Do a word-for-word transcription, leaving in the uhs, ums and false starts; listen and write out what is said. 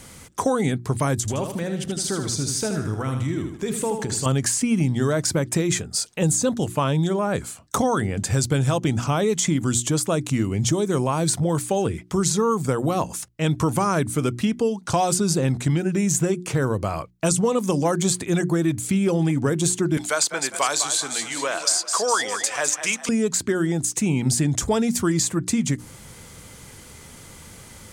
Corient provides wealth management services centered around you. They focus on exceeding your expectations and simplifying your life. Corient has been helping high achievers just like you enjoy their lives more fully, preserve their wealth, and provide for the people, causes, and communities they care about. As one of the largest integrated fee-only registered investment advisors in the U S, Corient has deeply experienced teams in twenty-three strategic